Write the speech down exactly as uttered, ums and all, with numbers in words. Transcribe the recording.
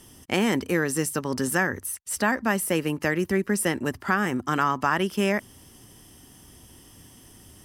and irresistible desserts. Start by saving thirty-three percent with Prime on all body care.